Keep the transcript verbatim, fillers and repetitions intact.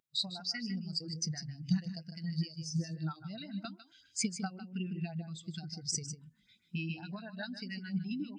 solar cell e uma elettricidade حركة energia precisada de laureale então se está o primeiro hospital terceiro e agora dan se na vídeo